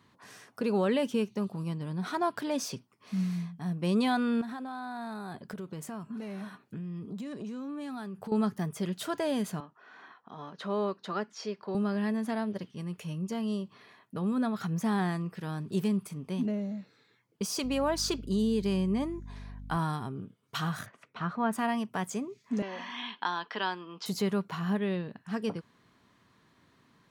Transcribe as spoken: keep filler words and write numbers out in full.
그리고 원래 기획된 공연으로는 한화 클래식 음. 아, 매년 한화 그룹에서 네. 음, 유, 유명한 고음악 단체를 초대해서 어, 저, 저같이 고음악을 하는 사람들에게는 굉장히 너무너무 감사한 그런 이벤트인데 네. 십이월 십이일에는 음, 바, 바흐와 사랑에 빠진 네. 아, 그런 주제로 바흐를 하게 되고